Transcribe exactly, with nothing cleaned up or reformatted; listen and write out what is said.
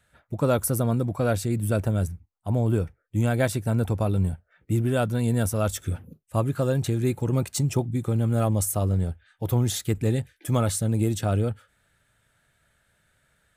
Bu kadar kısa zamanda bu kadar şeyi düzeltemezdim. Ama oluyor. Dünya gerçekten de toparlanıyor. Birbiri adına yeni yasalar çıkıyor. Fabrikaların çevreyi korumak için çok büyük önlemler alması sağlanıyor. Otomobil şirketleri tüm araçlarını geri çağırıyor.